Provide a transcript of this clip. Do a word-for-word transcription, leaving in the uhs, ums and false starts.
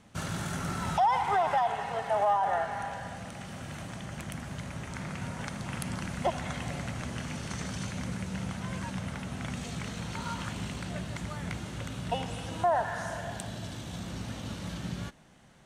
Everybody's in the water. A Smurfs.